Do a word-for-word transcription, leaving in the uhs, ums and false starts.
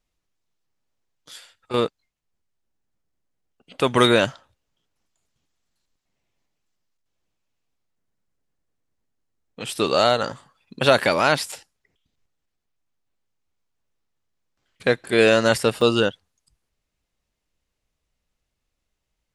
Uh, Então porquê? Vou estudar. Mas já acabaste? O que é que andaste a fazer?